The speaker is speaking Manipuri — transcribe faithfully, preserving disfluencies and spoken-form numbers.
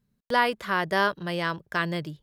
ꯖꯨꯂꯥꯏ ꯊꯥꯗ ꯃꯌꯥꯝ ꯀꯥꯟꯅꯔꯤ꯫